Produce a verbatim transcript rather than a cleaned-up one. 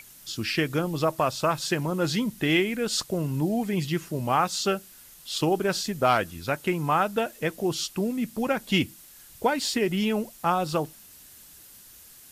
Chegamos a passar semanas inteiras com nuvens de fumaça sobre as cidades. A queimada é costume por aqui. Quais seriam as alternativas?